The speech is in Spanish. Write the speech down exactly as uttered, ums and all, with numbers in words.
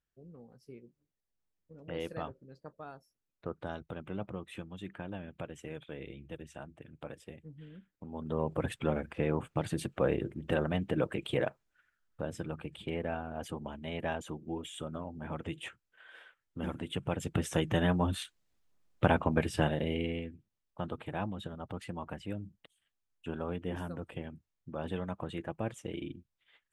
uno, así, una muestra de Epa, lo que uno es capaz. total. Por ejemplo, la producción musical a mí me parece re interesante, me parece Ujú. un mundo por explorar que, uf, parce, se puede literalmente lo que quiera. Puede hacer lo que quiera, a su manera, a su gusto, ¿no? Mejor dicho. Mejor dicho, parce, pues ahí tenemos para conversar eh, cuando queramos en una próxima ocasión. Yo lo voy dejando Listo. que voy a hacer una cosita, parce, y